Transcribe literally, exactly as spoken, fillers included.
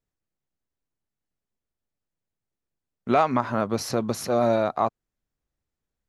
لا، ما احنا بس بس